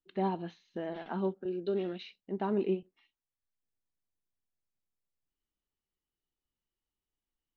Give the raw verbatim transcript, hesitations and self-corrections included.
بتاع بس آه، اهو الدنيا ماشيه. انت عامل ايه؟